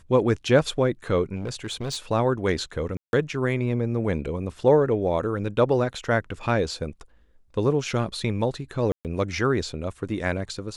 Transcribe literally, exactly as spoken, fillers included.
What with Jeff's white coat and Mister Smith's flowered waistcoat and the red geranium in the window and the Florida water and the double extract of hyacinth, the little shop seemed multicolored and luxurious enough for the annex of a